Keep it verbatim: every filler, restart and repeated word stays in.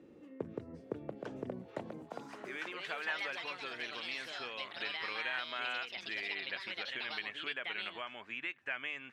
Y venimos hablando, Alfonso, desde el comienzo del programa de la situación en Venezuela, pero nos vamos directamente